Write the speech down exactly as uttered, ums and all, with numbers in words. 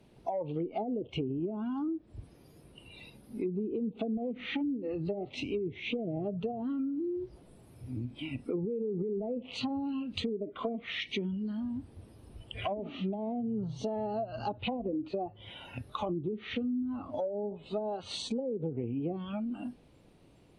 of reality, uh, the information that is shared um, will relate uh, to the question uh, of man's uh, apparent uh, condition of uh, slavery. Um,